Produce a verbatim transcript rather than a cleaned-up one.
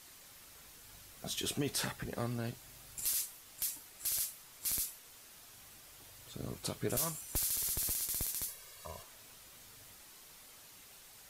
That's just me tapping it on now. So I'll tap it on. Oh.